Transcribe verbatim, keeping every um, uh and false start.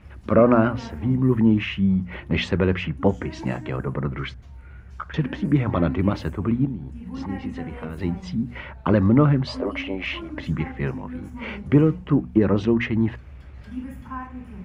Pro nás výmluvnější než sebelepší popis nějakého dobrodružství. Před příběhem pana Dimase to byl jiný, z něj sice vycházející, ale mnohem stručnější příběh filmový. Bylo tu i rozloučení v